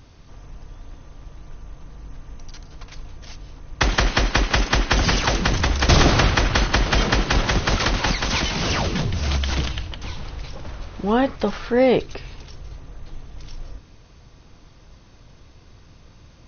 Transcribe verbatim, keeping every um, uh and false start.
What the frick?